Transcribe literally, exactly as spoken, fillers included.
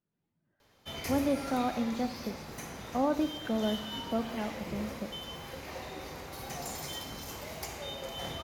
When they saw injustice, all these scholars spoke out against it.